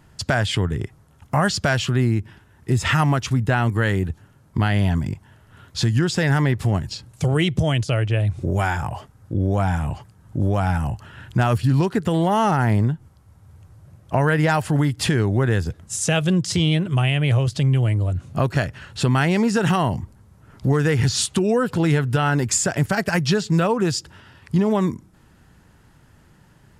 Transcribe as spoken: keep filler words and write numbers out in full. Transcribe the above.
specialty. Our specialty is how much we downgrade Miami. So you're saying how many points? Three points, R J. Wow. Wow. Wow. Now, if you look at the line, already out for week two, what is it? seventeen, Miami hosting New England. Okay. So Miami's at home, where they historically have done, in fact, I just noticed, you know, when